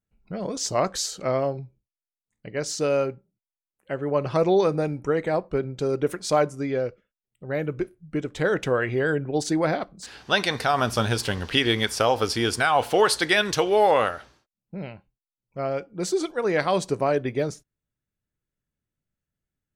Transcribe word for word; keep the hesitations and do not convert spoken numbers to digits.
Well, this sucks. Um, I guess uh, everyone huddle and then break up into different sides of the uh, random bit, bit of territory here, and we'll see what happens. Lincoln comments on his string repeating itself as he is now forced again to war. Hmm. Uh, this isn't really a house divided against...